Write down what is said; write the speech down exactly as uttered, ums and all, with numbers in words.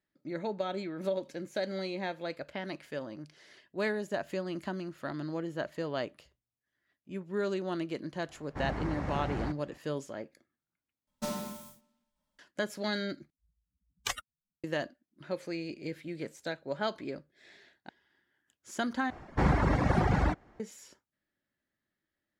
your whole body revolts and suddenly you have like a panic feeling. Where is that feeling coming from and what does that feel like? You really want to get in touch with that in your body and what it feels like. That's one that hopefully if you get stuck will help you. Sometimes